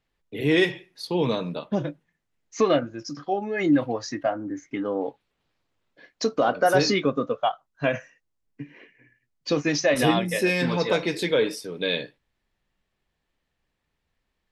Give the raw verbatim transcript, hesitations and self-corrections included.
ええ、そうなんだ。そうなんですよ。ちょっと公務員の方してたんですけど、ちょっと新しぜ、いこととか、はい、挑戦したいな、全みたいな気然持ちが。畑違いですよね。